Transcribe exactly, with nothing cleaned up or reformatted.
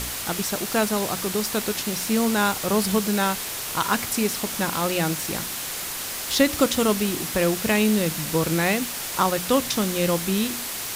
aby sa ukázalo ako dostatočne silná, rozhodná a akcieschopná aliancia. Všetko, čo robí pre Ukrajinu, je výborné, ale to, čo nerobí,